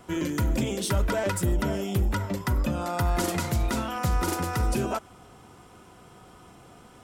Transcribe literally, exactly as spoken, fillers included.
kí n ṣọpẹ́ tèmi.